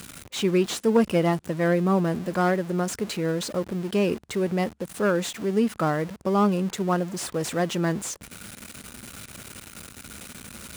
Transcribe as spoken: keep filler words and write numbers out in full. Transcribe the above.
She reached the wicket at the very moment the guard of the musketeers opened the gate to admit the first relief guard belonging to one of the Swiss regiments.